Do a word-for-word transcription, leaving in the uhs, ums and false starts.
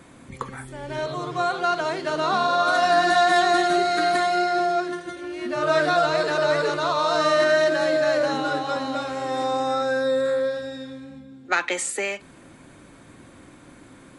میکنن. و قصه